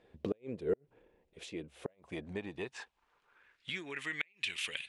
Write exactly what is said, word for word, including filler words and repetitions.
blamed her, if she had frankly admitted it, you would have remained her friend.